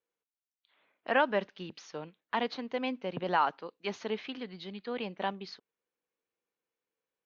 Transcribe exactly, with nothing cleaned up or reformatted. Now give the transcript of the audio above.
Robert Gibson ha recentemente rivelato di essere figlio di genitori entrambi sordi.